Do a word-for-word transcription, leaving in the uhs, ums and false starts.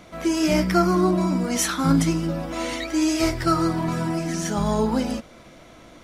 The echo is haunting, the echo is always